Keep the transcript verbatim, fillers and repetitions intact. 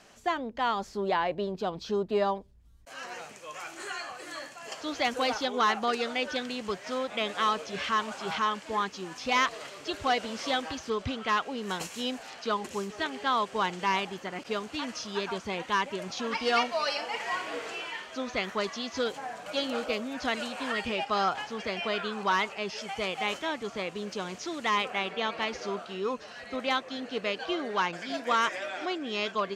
送到需要的民众手中。慈善会成员无用咧整理物资，然后一项一项搬救车。这批民生必需品加慰问金，将分送到县内二十个乡镇市的弱势家庭手中。慈善会指出，经由电风传理长的提报，慈善会人员会实际来到弱势民众的厝内来了解需求。除了紧急的救援以外，每年的五日